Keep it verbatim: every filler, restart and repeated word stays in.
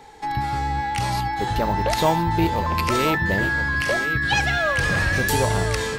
Aspettiamo che zombie. Ok, bene. Ok, bene. Tentativo A.